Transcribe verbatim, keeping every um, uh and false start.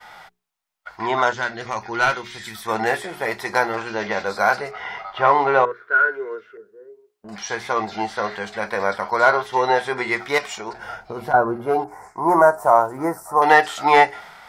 Nie ma żadnych okularów przeciwsłonecznych, tutaj cyganorzy do dziadogady. Ciągle o staniu, o siedzeniu. Przesądni są też na temat okularów słonecznych, będzie pieprzył to cały dzień. Nie ma co, jest słonecznie.